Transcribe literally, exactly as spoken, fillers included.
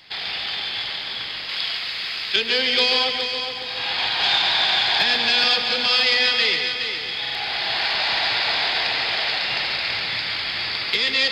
to New York, and now to Miami. In it